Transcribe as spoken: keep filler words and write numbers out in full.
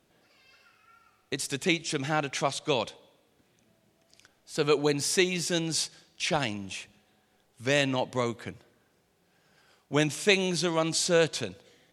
It's to teach them how to trust God, so that when seasons change, they're not broken. When things are uncertain,